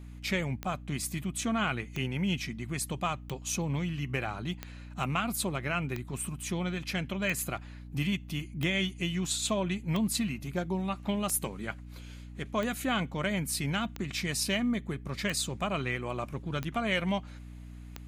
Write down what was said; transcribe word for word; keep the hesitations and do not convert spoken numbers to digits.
C'è un patto istituzionale e i nemici di questo patto sono i liberali. A marzo la grande ricostruzione del centrodestra. Diritti gay e ius soli, non si litiga con la, con la storia. E poi a fianco Renzi, N A P, il C S M e quel processo parallelo alla Procura di Palermo.